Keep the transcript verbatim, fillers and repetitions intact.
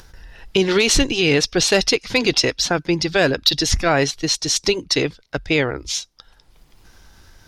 In recent years, prosthetic fingertips have been developed to disguise this distinctive appearance.